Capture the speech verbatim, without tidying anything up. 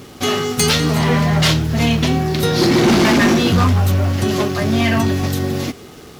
Freddy, un gran amigo, mi compañero.